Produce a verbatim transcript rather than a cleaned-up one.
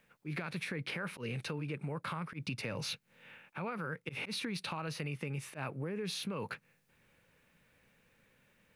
We've got to tread carefully until we get more concrete details. However, if history's taught us anything, it's that where there's smoke,